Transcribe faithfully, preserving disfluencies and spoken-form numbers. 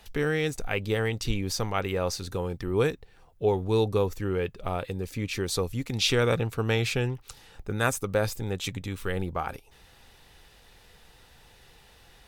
experienced, I guarantee you somebody else is going through it or will go through it uh, in the future. So if you can share that information, then that's the best thing that you could do for anybody.